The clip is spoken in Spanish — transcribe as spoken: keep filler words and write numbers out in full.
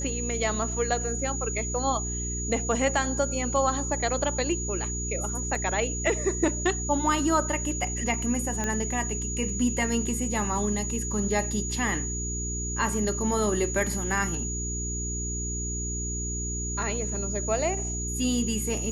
sí me llama full la atención porque es como, después de tanto tiempo vas a sacar otra película, ¿qué vas a sacar ahí? Como hay otra que, ya que me estás hablando de Karate Kid, que vi también que se llama una que es con Jackie Chan, haciendo como doble personaje. Ay, esa no sé cuál es. Sí, dice...